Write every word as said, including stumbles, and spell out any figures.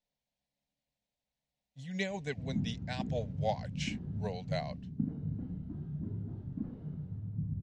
You know that when the Apple Watch rolled out,